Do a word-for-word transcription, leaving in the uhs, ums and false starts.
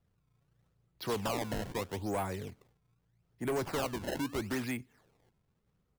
to remind myself of who I am. You know what, Sam? I've been super busy